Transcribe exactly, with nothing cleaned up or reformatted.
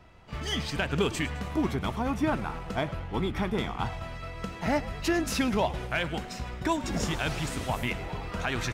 异时代的乐趣不只能发邮件呢。哎，我给你看电影啊。哎，真清楚。iWatch 高清晰 M P 四 画面，它又是